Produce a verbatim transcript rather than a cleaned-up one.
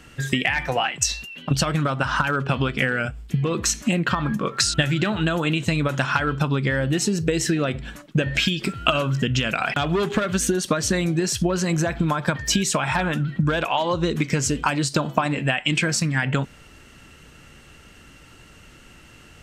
The Acolyte. I'm talking about the High Republic era books and comic books. Now, if you don't know anything about the High Republic era, this is basically like the peak of the Jedi. I will preface this by saying this wasn't exactly my cup of tea, so I haven't read all of it because it, I just don't find it that interesting. I don't